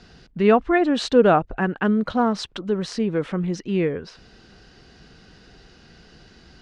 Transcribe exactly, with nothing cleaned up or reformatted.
The operator stood up and unclasped the receiver from his ears.